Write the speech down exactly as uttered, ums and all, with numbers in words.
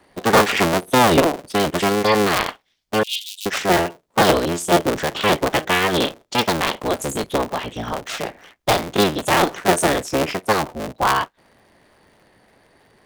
不知道是什么作用，所以不是应该买，但是就是会有一些，比如说泰国的咖喱，这个买过自己做过还挺好吃。本地比较有特色的其实是藏红花。